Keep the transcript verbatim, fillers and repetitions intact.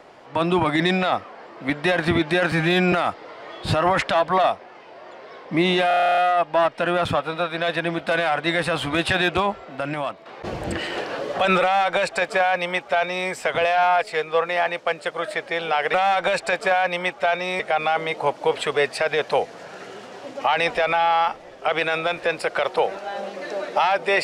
बंधू भगिनींना, विद्यार्थी विद्यार्थिनींना, सर्व स्टाफला मी या बहात्तरव्या स्वातंत्र्य दिनाच्या निमित्ताने हार्दिक अशा शुभेच्छा देतो। धन्यवाद। पंधरा ऑगस्टच्या निमित्ताने सगळ्या शेंदोर्णी आणि पंचक्रोशीतील नागरिक ऑगस्टच्या निमित्ताने त्यांना मी खूप खूप शुभेच्छा देतो आणि त्यांना अभिनंदन त्यांचं करतो। आज देश